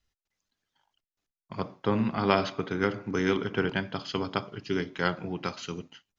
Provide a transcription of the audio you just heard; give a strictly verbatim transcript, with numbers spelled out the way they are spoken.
Оттон алааспытыгар быйыл өтөрүтэн тахсыбатах үчүгэйкээн уу тахсыбыт